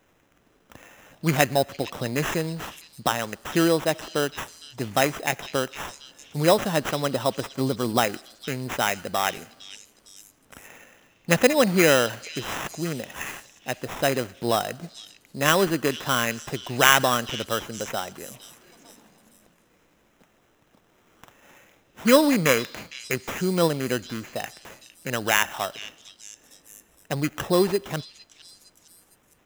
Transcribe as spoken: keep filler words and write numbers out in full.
We had multiple clinicians, biomaterials experts, device experts, and we also had someone to help us deliver light inside the body. Now, if anyone here is squeamish at the sight of blood, now is a good time to grab onto the person beside you. Here we make a two millimeter defect in a rat heart, and we close it temp-